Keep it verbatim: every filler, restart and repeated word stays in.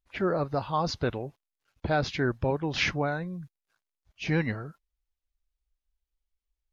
Director of the hospital, Pastor Bodelschwingh, Junior